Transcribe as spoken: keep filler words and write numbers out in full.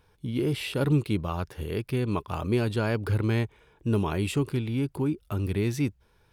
یہ شرم کی بات ہے کہ مقامی عجائب گھر میں نمائشوں کے لیے کوئی انگریزی